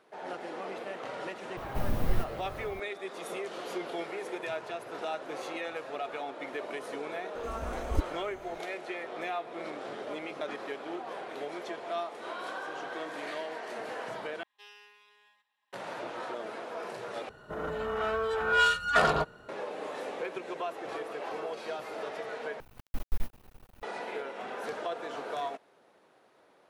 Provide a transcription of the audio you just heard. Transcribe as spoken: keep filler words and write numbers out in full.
Va fi un meci decisiv, sunt convins că de această dată și ele vor avea un pic de presiune. Noi vom merge neavând nimic de pierdut, vom încerca să jucăm din nou, sperăm. Pentru că basketul este frumos și astăzi aceste fete se poate juca